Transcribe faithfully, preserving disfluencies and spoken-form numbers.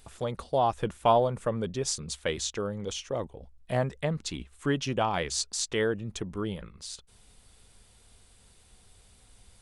A flint cloth had fallen from the Disson's face during the struggle, and empty, frigid eyes stared into Brienne's.